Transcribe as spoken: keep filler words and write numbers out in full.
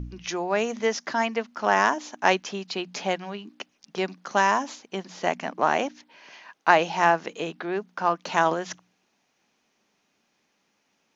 enjoy this kind of class, I teach a ten-week GIMP class in Second Life. I have a group called Callus